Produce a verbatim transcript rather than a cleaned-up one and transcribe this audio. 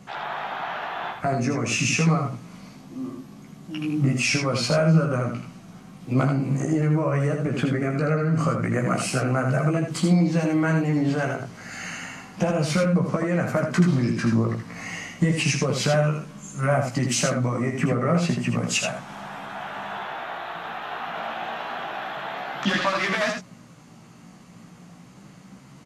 پنجاه و ششم به شما سر زدم. من این واقعیت بهتون بگم دارم نمیخواد بگم اصلا من اولا تیم میزنه من نمیزنم، در اصل با پای نفر توپ میره تو گل، یکیش با سر رفت، یکیش با یکی با راست یکی با چپ. یک بار دیگه